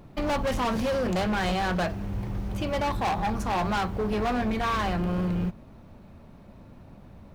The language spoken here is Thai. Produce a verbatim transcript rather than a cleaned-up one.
เราไปซ้อมที่อื่นได้ไหมอ่ะแบบที่ไม่ต้องขอห้องซ้อมอ่ะกูคิดว่ามันไม่ได้อ่ะมึง